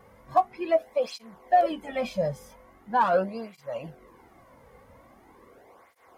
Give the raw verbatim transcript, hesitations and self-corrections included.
Popular fish and very delicious, though usually.